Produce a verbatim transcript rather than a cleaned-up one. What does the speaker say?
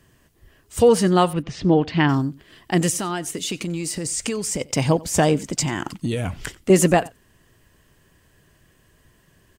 falls in love with the small town and decides that she can use her skill set to help save the town. Yeah. There's about